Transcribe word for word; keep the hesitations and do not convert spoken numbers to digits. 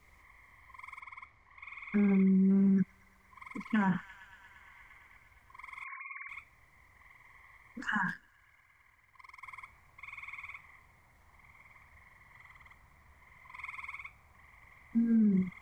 อืมค่ะค่ะอืม